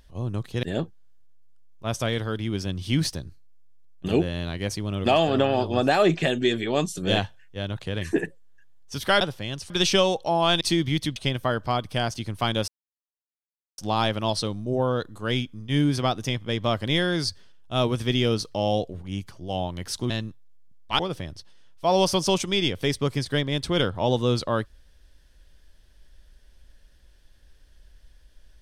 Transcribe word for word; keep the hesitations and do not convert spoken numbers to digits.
Oh, no kidding. Yep. Last I had heard, he was in Houston. Nope. And I guess he went over. No, no. Well, now he can be if he wants to be. Yeah, yeah, no kidding. Subscribe to the fans for the show on YouTube, YouTube Cane and Fire Podcast. You can find us live and also more great news about the Tampa Bay Buccaneers uh, with videos all week long, exclusive and for the fans. Follow us on social media, Facebook, Instagram, and Twitter. All of those are